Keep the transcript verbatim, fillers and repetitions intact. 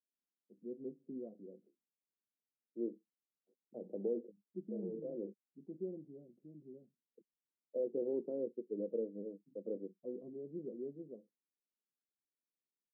Simplesmente xingar, viado. Hum. Ah, tá bom então. Quer voltar, né? E por que eu não queria? Por que eu não queria? Ela quer voltar, né? Porque dá pra ver, dá pra ver. A, a minha visão, a minha visão.